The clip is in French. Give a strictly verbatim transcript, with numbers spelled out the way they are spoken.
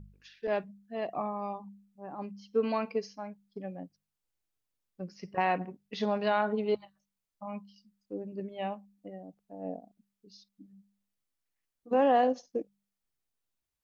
Je fais à peu près un, ouais, un petit peu moins que cinq kilomètres. Donc c'est pas, beau- j'aimerais bien arriver à cinq sur une demi-heure et après, euh, plus. Voilà, c'est